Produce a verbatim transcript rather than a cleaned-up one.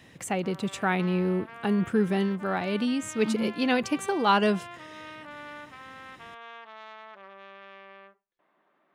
Excited to try new unproven varieties, which, mm-hmm. it, you know, it takes a lot of